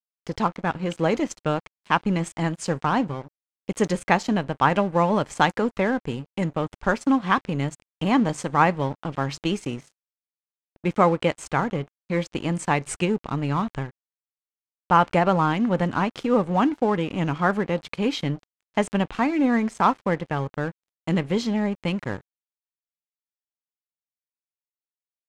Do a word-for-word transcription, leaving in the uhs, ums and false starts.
to talk about his latest book, Happiness and Survival. It's a discussion of the vital role of psychotherapy in both personal happiness and the survival of our species. Before we get started, here's the inside scoop on the author. Bob Gabeline, with an I Q of one forty and a Harvard education, has been a pioneering software developer and a visionary thinker.